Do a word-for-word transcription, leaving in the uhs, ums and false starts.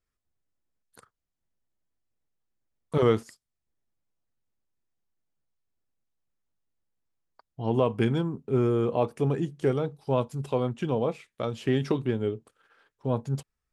Evet. Valla benim e, aklıma ilk gelen Quentin Tarantino var. Ben şeyi çok beğenirim. Quentin